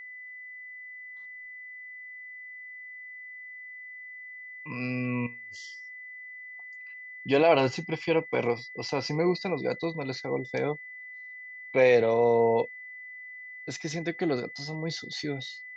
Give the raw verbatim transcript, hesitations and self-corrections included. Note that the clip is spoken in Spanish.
Mm, yo la verdad sí prefiero perros. O sea, sí me gustan los gatos, no les hago el feo, pero es que siento que los gatos son muy sucios.